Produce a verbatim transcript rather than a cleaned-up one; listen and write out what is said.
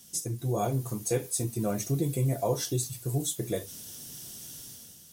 Gemäß dem dualen Konzept sind die neuen Studiengänge ausschließlich berufsbegleitend.